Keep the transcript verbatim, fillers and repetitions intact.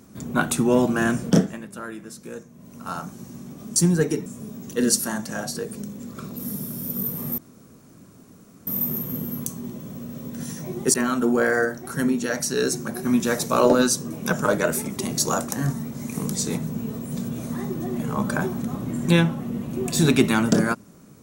Not too old, man, and it's already this good. Um, as soon as I get, it is fantastic. It's down to where Creamy Jacks is. My Creamy Jacks bottle is. I probably got a few tanks left there. Let me see. Yeah, okay. Yeah. As soon as I get down to there.